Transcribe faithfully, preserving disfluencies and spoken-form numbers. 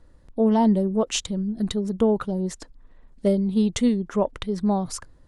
Orlando watched him until the door closed. Then he too dropped his mask.